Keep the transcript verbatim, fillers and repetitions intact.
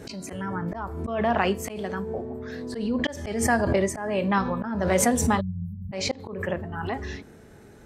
எல்லாம் வந்து அப்போட ரைட் சைடில் தான் போகும். ஸோ யூட்ரஸ் பெருசாக பெருசாக என்ன ஆகும்னா அந்த வெசல்ஸ் மேலே ப்ரெஷர் கொடுக்கறதுனால